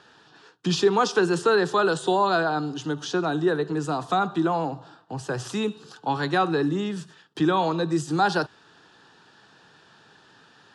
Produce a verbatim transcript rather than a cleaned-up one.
Puis chez moi, je faisais ça des fois le soir, je me couchais dans le lit avec mes enfants, puis là, on, on s'assit, on regarde le livre, puis là, on a des images à